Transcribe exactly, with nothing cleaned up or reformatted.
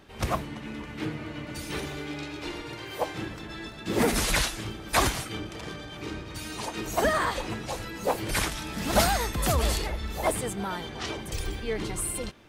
This is my world. You're just